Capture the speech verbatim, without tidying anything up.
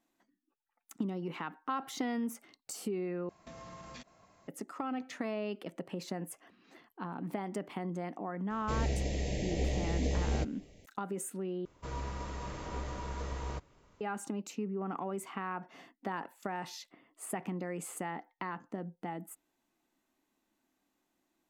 You know, you have options to, it's a chronic trach, if the patient's uh, vent dependent or not. You can um, obviously, the ostomy tube, you want to always have that fresh secondary set at the bedside.